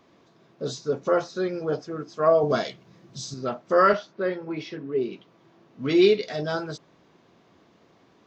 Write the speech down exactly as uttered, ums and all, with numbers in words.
This is the first thing we're to throw away. This is the first thing we should read. Read and understand.